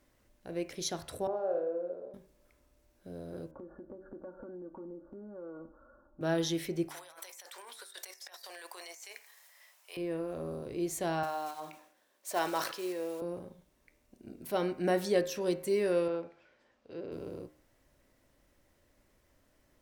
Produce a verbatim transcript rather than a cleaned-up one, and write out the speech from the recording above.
avec Richard trois, euh, euh, que ce texte que personne ne connaissait, euh, bah, j'ai fait découvrir un texte à tout le monde, parce que ce texte personne ne le connaissait. Et, euh, et ça, ça a marqué... Euh, enfin, ma vie a toujours été... Euh, euh,